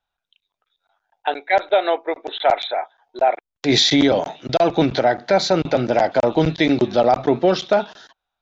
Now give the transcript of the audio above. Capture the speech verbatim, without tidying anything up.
En cas de no proposar-se la rescissió del contracte, s'entendrà que el contingut de la proposta